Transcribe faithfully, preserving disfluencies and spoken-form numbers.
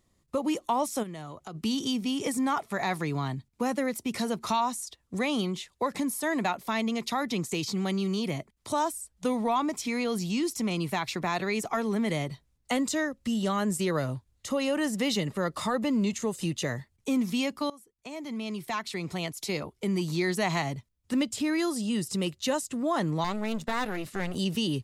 But we also know a B E V is not for everyone, whether it's because of cost, range, or concern about finding a charging station when you need it. Plus, the raw materials used to manufacture batteries are limited. Enter Beyond Zero, Toyota's vision for a carbon-neutral future. In vehicles and in manufacturing plants, too, in the years ahead. The materials used to make just one long-range battery for an E V